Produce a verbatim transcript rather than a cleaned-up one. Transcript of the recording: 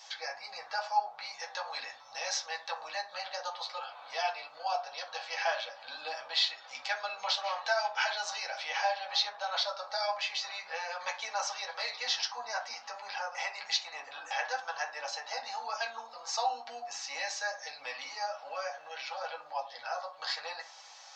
قاعدين ينتفعوا بالتمويلات، ناس من التمويلات ما هي قاعده توصلها، يعني المواطن يبدا في حاجه باش يكمل المشروع نتاعو بحاجه صغيره، في حاجه باش يبدا النشاط نتاعو باش يشري ماكينه صغيره، ما يلقاش شكون يعطيه التمويل هذا. هذه الاشكاليه. الهدف من هذه الدراسات هذه هو انه نصوبوا السياسه الماليه ونوجهوها للمواطنين هذا من خلال